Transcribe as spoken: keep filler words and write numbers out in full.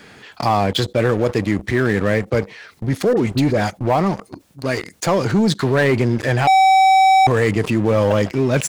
uh, just better at what they do, period, right? But before we do that, why don't, like, tell who's Greg and, and how Greg, if you will, like, let's